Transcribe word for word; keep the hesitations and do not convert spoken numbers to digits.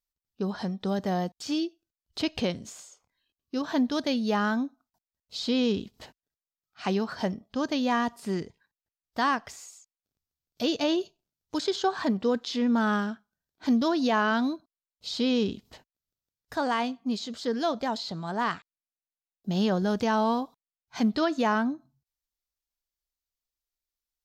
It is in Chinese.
有很多的鸡 chickens， 有很多的羊 sheep， 还有很多的鸭子 ducks。 诶诶，不是说很多只吗？很多羊 sheep。 克莱，你是不是漏掉什么啦？没有漏掉哦，很多羊。